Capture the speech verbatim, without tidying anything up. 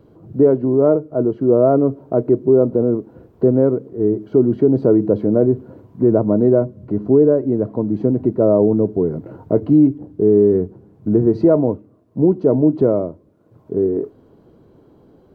de ayudar a los ciudadanos a que puedan tener, tener eh, soluciones habitacionales de la manera que fuera y en las condiciones que cada uno pueda. Aquí eh, les deseamos mucha, mucha... Eh,